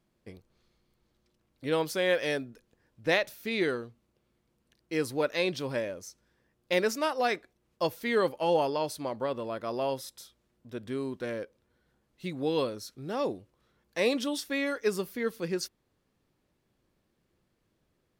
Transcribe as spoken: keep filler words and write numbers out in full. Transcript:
You know what I'm saying? And that fear is what Angel has. And it's not like a fear of, oh, I lost my brother. Like I lost the dude that he was. No. Angel's fear is a fear for his